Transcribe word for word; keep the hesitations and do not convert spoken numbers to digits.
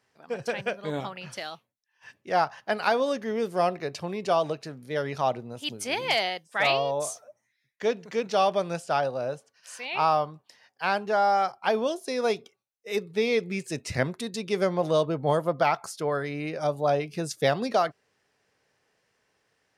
from a tiny little yeah. ponytail. Yeah, and I will agree with Veronica. Tony Jaa looked very hot in this he movie. He did, right? So, good good job on the stylist. See? Um, and uh, I will say, like, it, they at least attempted to give him a little bit more of a backstory of, like, his family got